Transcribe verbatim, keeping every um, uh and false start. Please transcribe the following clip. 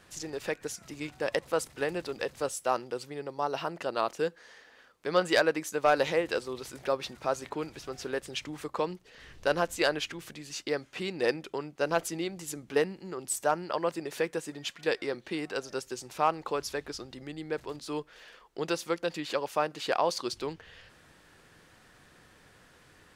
Sie den Effekt, dass die Gegner etwas blendet und etwas stunt, also wie eine normale Handgranate. Wenn man sie allerdings eine Weile hält, also das sind glaube ich ein paar Sekunden, bis man zur letzten Stufe kommt, dann hat sie eine Stufe, die sich E M P nennt, und dann hat sie neben diesem Blenden und Stunnen auch noch den Effekt, dass sie den Spieler E M P't, also dass dessen Fahnenkreuz weg ist und die Minimap und so, und das wirkt natürlich auch auf feindliche Ausrüstung.